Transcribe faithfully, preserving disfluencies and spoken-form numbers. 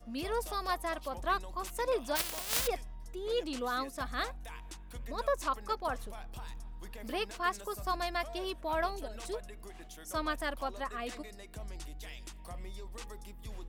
मेरो समाचार पत्र कसरी जहिले यति ढिलो आउँछ हाँ? म त छक्क पर्छु। ब्रेकफास्टको समयमा केही पढौँ भन्छु, समाचार पत्र आइपुग्छ।